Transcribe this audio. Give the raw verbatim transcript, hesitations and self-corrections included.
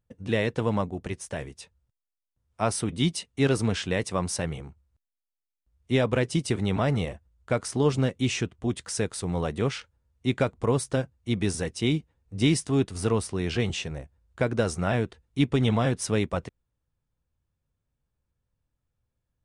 для этого могу представить. Осудить и размышлять вам самим. И обратите внимание, как сложно ищут путь к сексу молодежь, и как просто и без затей действуют взрослые женщины, когда знают и понимают свои потребности.